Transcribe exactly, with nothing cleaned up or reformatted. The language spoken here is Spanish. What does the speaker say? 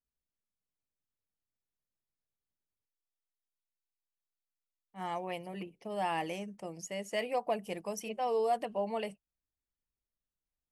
Ah, bueno, listo, dale. Entonces, Sergio, cualquier cosita o duda te puedo molestar.